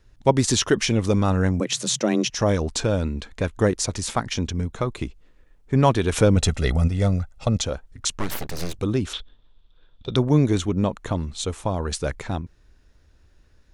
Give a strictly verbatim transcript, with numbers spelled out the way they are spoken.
Bobby's description of the manner in which the strange trail turned gave great satisfaction to Mukoki, who nodded affirmatively when the young hunter expressed it as his belief that the Woongas would not come so far as their camp.